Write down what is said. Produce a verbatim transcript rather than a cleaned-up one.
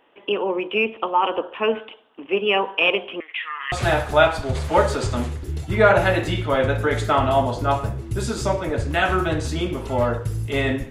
It will reduce a lot of the post-video editing time. Snap collapsible support system, you got a headed decoy that breaks down to almost nothing. This is something that's never been seen before in